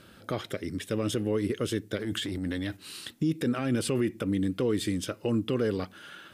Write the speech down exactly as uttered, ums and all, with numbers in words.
kahta ihmistä, vaan se voi osittaa yksi ihminen. Ja niiden aina sovittaminen toisiinsa on todella